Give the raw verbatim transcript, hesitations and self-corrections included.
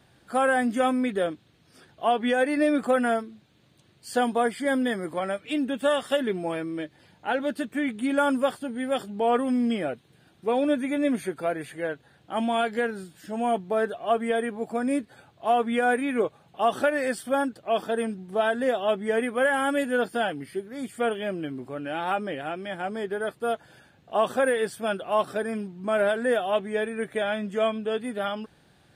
کار انجام میدم، آبیاری نمی کنم، سنپاشی هم نمی کنم. این دوتا خیلی مهمه. البته توی گیلان وقت و بی وقت بارون میاد و اونو دیگه نمیشه کارش کرد، اما اگر شما باید آبیاری بکنید، آبیاری رو آخر اسفند، آخرین وعله آبیاری برای همه درخت‌ها همین شکلی، هیچ فرقی هم نمیکنه. همه همه همه درخت‌ها آخر اسفند، آخرین مرحله آبیاری رو که انجام دادید هم